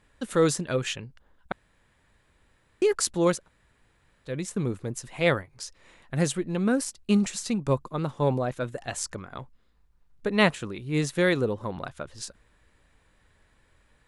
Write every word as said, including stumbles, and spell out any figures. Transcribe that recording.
the frozen ocean. He explores, studies the movements of herrings, and has written a most interesting book on the home life of the Eskimo. But naturally, he has very little home life of his own.